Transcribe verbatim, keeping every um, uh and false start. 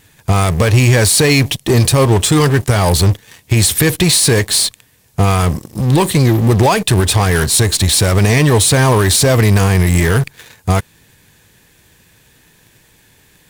uh, but he has saved in total two hundred thousand dollars. He's fifty-six, uh, looking, would like to retire at sixty-seven. Annual salary seventy-nine a year.